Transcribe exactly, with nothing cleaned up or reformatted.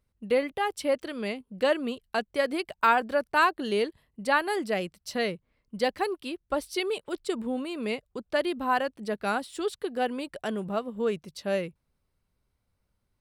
Delta क्षेत्रमे गर्मी अत्यधिक आर्द्रताक लेल जानल जाइत छै, जखन कि पश्चिमी उच्चभूमिमे उत्तरी भारत जकाँ शुष्क गर्मीक अनुभव होइत छै।